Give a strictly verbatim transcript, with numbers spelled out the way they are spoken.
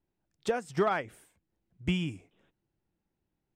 Just drive. B.